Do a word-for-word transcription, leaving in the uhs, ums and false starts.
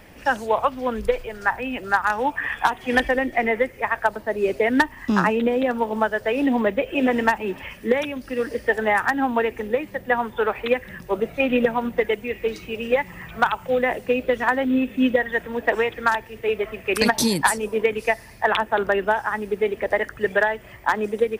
فهو عضو دائم معي معه. أعطي مثلا أنا ذات إعاقة بصرية تامة، عيناي مغمضتين، هم دائما معي، لا يمكن الاستغناء عنهم، ولكن ليست لهم صلاحية، وبالتالي لهم تدابير تيسيرية معقولة كي تجعلني في درجة مساواة معك سيدتي الكريمة. أكيد. أعني بذلك العصا البيضاء، أعني بذلك طريقة البراي، أعني بذلك